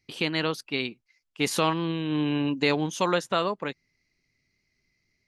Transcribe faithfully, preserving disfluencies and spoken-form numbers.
géneros que, que son de un solo estado, por